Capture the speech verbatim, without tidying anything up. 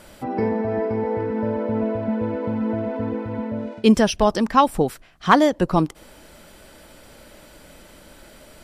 Intersport im Kaufhof. Halle bekommt